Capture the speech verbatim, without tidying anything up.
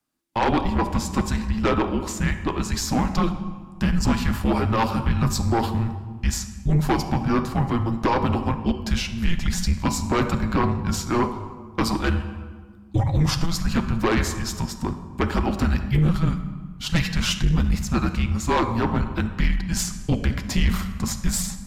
Aber ich mache das tatsächlich leider auch seltener, als ich sollte, denn solche Vorher-Nachher-Bilder zu machen, ist unfassbar wertvoll, weil man dabei nochmal optisch wirklich sieht, was weitergegangen ist, ja. Also ein unumstößlicher Beweis ist das dann. Da kann auch deine innere, schlechte Stimme nichts mehr dagegen sagen, ja, weil ein Bild ist objektiv, das ist